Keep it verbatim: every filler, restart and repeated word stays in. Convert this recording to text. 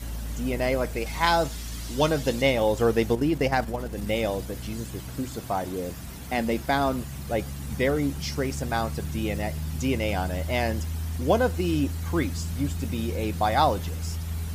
D N A. Like, they have one of the nails, or they believe they have one of the nails that Jesus was crucified with, and they found, like, very trace amounts of D N A, D N A on it. And one of the priests used to be a biologist,